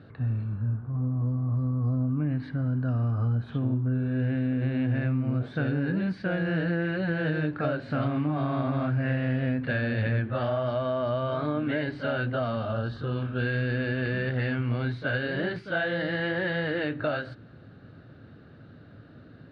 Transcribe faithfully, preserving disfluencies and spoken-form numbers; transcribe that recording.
में सदा सुबह मुसलसल का समा है, तैबा में सदा सुबह मुसलसल का